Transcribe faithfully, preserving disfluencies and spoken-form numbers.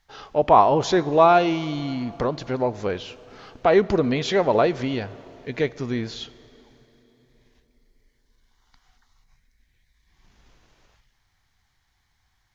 Opa, ou chego lá e pronto, e depois logo vejo. Pá, eu por mim chegava lá e via. E o que é que tu dizes?